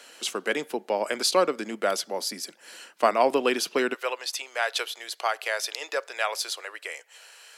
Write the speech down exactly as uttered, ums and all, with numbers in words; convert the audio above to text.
for betting football and the start of the new basketball season. Find all the latest player developments, team matchups, news, podcasts, and in-depth analysis on every game.